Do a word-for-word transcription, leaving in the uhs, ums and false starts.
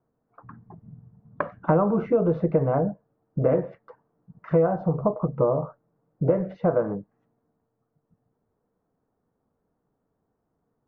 À l'embouchure de ce canal, Delft créa son propre port, Delfshaven.